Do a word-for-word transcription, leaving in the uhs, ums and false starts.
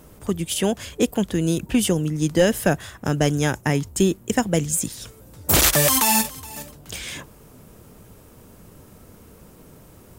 production et contenait plusieurs milliers d'œufs. Un bagnat a été verbalisé.